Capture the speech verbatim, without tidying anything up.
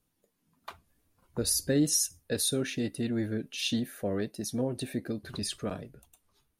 The space associated with a sheaf for it is more difficult to describe.